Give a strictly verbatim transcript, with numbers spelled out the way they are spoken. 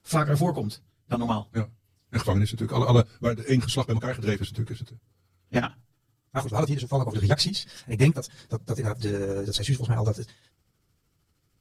vaker voorkomt dan normaal. Ja, en gevangenis natuurlijk. Alle, alle, waar de één geslacht bij elkaar gedreven is natuurlijk. Is het, ja. Maar goed, we hadden het hier dus toevallig over de reacties. En ik denk dat, dat, dat inderdaad, de, dat zei Suus volgens mij al, dat het